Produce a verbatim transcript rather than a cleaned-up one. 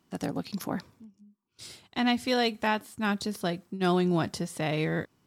that they're looking for. And I feel like that's not just like knowing what to say or